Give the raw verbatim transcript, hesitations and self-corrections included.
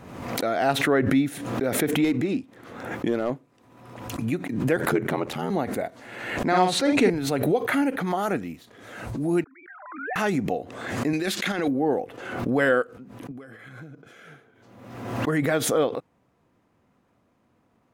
uh, asteroid B fifty-eight B, you know. You, there could come a time like that. Now, I was thinking, is like, what kind of commodities would be valuable in this kind of world where, where, where you guys... Uh,